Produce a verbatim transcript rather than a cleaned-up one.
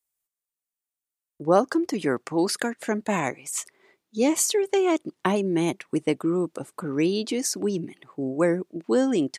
Welcome to your postcard from Paris. Yesterday I met with a group of courageous women who were willing to